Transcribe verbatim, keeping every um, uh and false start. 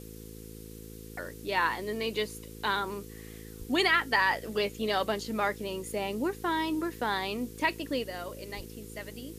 Yeah, and then they just um, went at that with, you know, a bunch of marketing saying, we're fine, we're fine. Technically, though, in nineteen seventy,